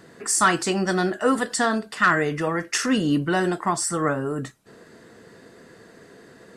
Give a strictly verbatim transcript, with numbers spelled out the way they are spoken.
Exciting than an overturned carriage or a tree blown across the road.